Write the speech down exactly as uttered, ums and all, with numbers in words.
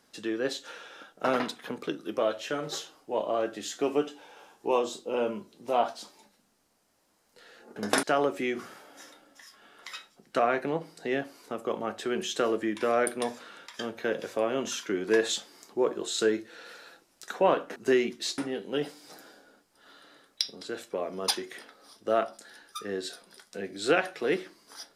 to do this, and completely by chance what I discovered was um, that Stellarvue diagonal here. I've got my two inch Stellarvue diagonal. Okay, if I unscrew this, what you'll see quite the conveniently, as if by magic, that is exactly